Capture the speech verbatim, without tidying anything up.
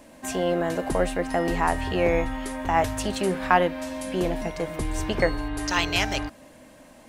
Team and the coursework that we have here that teach you how to be an effective speaker. Dynamic.